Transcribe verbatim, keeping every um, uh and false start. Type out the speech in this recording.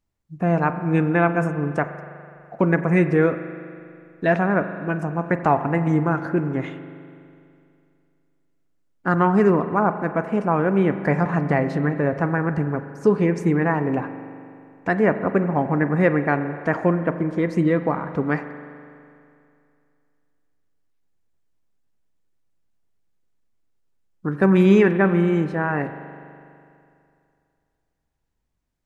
ได้รับเงินได้รับการสนับสนุนจากคนในประเทศเยอะแล้วทำให้แบบมันสามารถไปต่อกันได้ดีมากขึ้นไงอ่ะน้องให้ดูว่าแบบในประเทศเราก็มีแบบไก่ทอดหาดใหญ่ใช่ไหมแต่ทำไมมันถึงแบบสู้ เค เอฟ ซี ไม่ได้เลยล่ะทั้งที่แบบก็เป็นของคนในประเทศเหมือนกันแต่คนกลับกิน เค เอฟ ซี เอฟซีเยอะกว่าถูกไหมมันก็มีมันก็มีใช่